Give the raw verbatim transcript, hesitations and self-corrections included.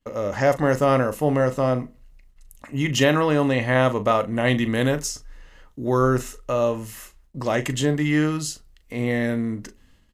a half marathon or a full marathon, you generally only have about ninety minutes worth of glycogen to use. And